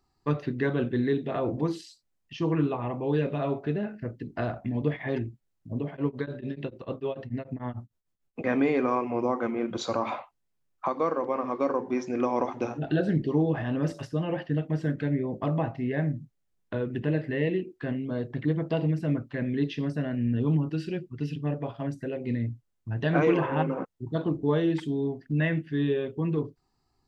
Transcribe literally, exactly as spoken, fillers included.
تقعد في الجبل بالليل بقى، وبص شغل العربوية بقى وكده، فبتبقى موضوع حلو. موضوع حلو بجد إن أنت تقضي وقت هناك معاهم. جميل، اه الموضوع جميل بصراحة. هجرب، انا هجرب بإذن الله واروح ده. لا لازم تروح يعني، بس أصل أنا رحت هناك مثلا كام يوم، أربع أيام، بثلاث ليالي. كان التكلفة بتاعته مثلا ما كملتش مثلا يوم، هتصرف هتصرف اربع خمس تلاف جنيه، وهتعمل كل ايوه حاجة انا وتاكل كويس ونايم في فندق